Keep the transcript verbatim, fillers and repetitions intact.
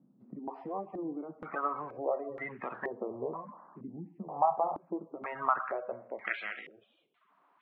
La distribució geogràfica dels usuaris d'internet al món dibuixa un mapa fortament marcat en poques àrees.